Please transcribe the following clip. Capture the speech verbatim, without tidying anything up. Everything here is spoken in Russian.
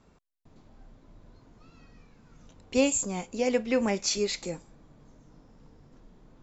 песня я люблю мальчишки